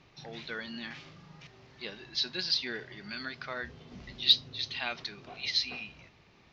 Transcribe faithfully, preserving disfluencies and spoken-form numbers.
holder in there. Yeah, so this is your your memory card. You just just have to you see